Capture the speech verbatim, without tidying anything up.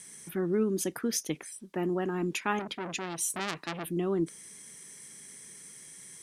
of a room's acoustics, then when I'm trying to enjoy a snack I have no